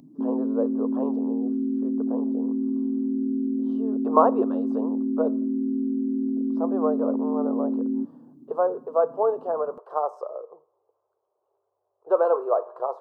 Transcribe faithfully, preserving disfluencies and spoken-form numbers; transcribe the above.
painter today to do a painting and you shoot the painting, you it might be amazing, but some people might go like, mm, I don't like it. If I if I point the camera to Picasso, it doesn't matter whether you like Picasso